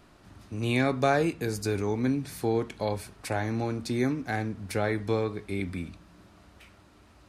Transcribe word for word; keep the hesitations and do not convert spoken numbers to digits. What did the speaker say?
Nearby is the Roman fort of Trimontium and Dryburgh Abbey.